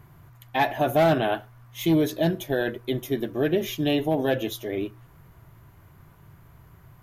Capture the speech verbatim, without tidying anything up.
At Havana, she was entered into the British Naval Registry.